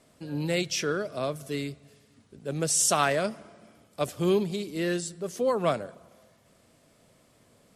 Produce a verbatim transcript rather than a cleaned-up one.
nature of the, the Messiah, of whom he is the forerunner.